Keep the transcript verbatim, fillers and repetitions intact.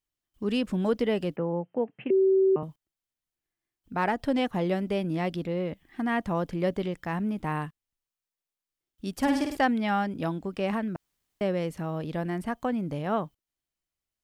우리 부모들에게도 꼭 필요해요. 마라톤에 관련된 이야기를 하나 더 들려드릴까 합니다. 이천십삼 년 영국의 한 마라톤 대회에서 일어난 사건인데요.